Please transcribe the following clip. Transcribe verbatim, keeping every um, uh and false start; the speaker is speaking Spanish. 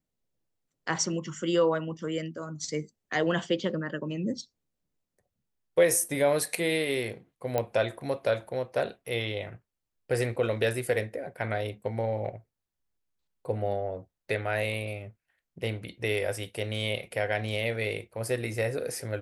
hace mucho frío o hay mucho viento, no sé, ¿alguna fecha que me recomiendes? Pues digamos que como tal, como tal, como tal, eh, pues en Colombia es diferente, acá no hay como, como tema de, de, invi- de así que, nie que haga nieve, ¿cómo se le dice a eso? Se me